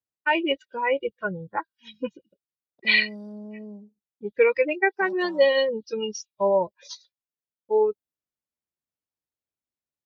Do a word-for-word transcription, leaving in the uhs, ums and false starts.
하이 리스크 하이 리턴인가? 음. 그렇게 맞아. 생각하면은 좀 어 뭐